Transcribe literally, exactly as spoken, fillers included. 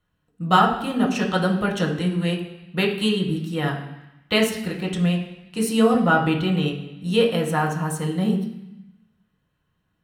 باپ کے نقش قدم پر چلتے ہوئے بیٹکیری بھی کیا ٹیسٹ کرکٹ میں کسی اور باپ بیٹے نے یہ اعزاز حاصل نہیں